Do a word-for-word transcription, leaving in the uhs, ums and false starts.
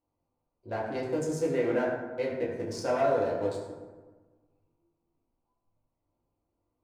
La fiesta se celebra el tercer sábado de agosto.